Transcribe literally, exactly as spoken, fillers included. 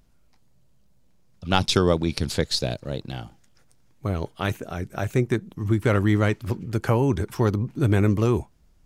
I'm not sure what we can fix that right now. Well, I th- I, I think that we've got to rewrite the code for the, the men in blue.